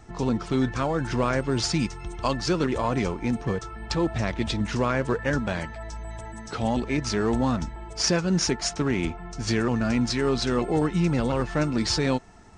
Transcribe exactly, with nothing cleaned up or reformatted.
Could include power driver's seat, auxiliary audio input, tow package and driver airbag. Call eight zero one, seven six three, zero nine zero zero or email our friendly sales